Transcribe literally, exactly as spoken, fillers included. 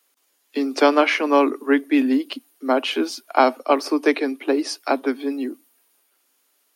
International rugby league matches have also taken place at the venue.